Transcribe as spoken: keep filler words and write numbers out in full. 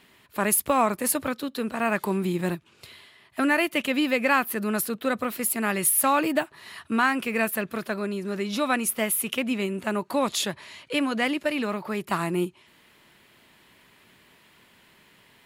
fare sport e soprattutto imparare a convivere. È una rete che vive grazie ad una struttura professionale solida, ma anche grazie al protagonismo dei giovani stessi che diventano coach e modelli per i loro coetanei.